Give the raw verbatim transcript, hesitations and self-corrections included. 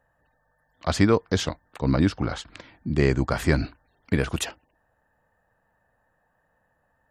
Ha sido eso, con mayúsculas, de educación. Mira, escucha.